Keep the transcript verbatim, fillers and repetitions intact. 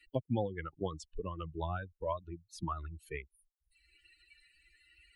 Buck Mulligan at once put on a blithe, broadly smiling face.